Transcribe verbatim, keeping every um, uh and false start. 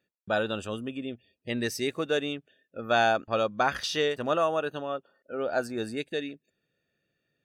برای دانش آموز میگیریم، هندسه یک رو داریم و حالا بخش احتمال آمار احتمال رو از ریاضی یک داریم.